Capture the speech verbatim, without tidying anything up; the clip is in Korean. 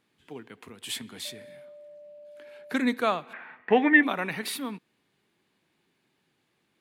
복을 베풀어 주신 것이에요. 그러니까 복음이 말하는 핵심은